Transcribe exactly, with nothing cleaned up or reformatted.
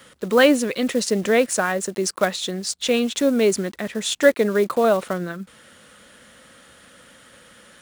The blaze of interest in Drake's eyes at these questions changed to amazement at her stricken recoil from them.